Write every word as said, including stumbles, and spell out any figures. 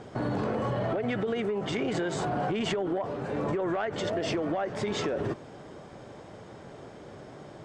When you believe in Jesus, He's your, your righteousness, your white t-shirt.